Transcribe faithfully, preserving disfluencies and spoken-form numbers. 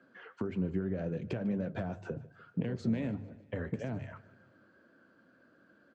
version of your guy that got me in that path to Eric's the man. Eric is yeah. the man.